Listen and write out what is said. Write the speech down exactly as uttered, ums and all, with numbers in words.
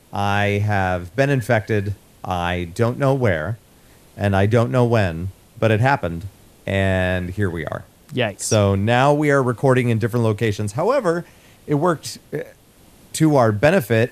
I have been infected. I don't know where, and I don't know when, but it happened, and here we are. Yikes. So now we are recording in different locations. However, it worked to our benefit